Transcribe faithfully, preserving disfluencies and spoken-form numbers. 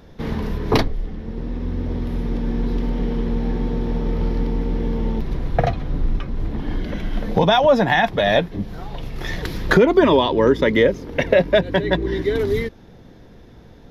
Well, that wasn't half bad. Could have been a lot worse, I guess.